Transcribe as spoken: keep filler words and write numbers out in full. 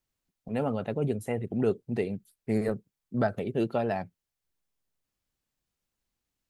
Nếu mà người ta có dừng xe thì cũng được, cũng tiện. Thì bà nghĩ thử coi là